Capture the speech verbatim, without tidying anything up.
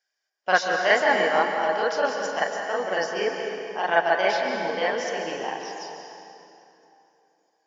Per sorpresa meva, a tots els estats del Brasil es repeteixen models similars.